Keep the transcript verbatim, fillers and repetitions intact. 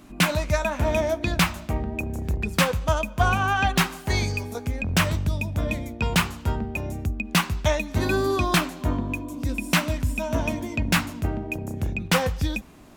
Really gotta have you, 'cause what my body feels I can't take away. And you, you're so exciting that you